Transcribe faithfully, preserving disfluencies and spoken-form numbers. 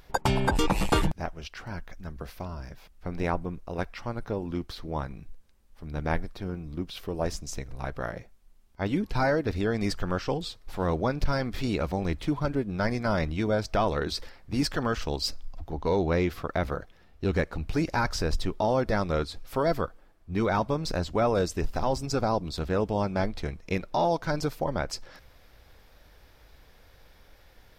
That was track number five from the album Electronica Loops one from the Magnatune Loops for Licensing library. Are you tired of hearing these commercials? For a one-time fee of only two hundred ninety-nine U S dollars, these commercials will go away forever. You'll get complete access to all our downloads forever. New albums as well as the thousands of albums available on Magnatune in all kinds of formats.